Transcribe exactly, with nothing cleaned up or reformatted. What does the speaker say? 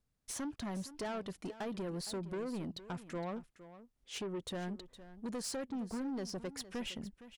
sometimes doubt if the idea was so brilliant after all, she returned, with a certain grimness of expression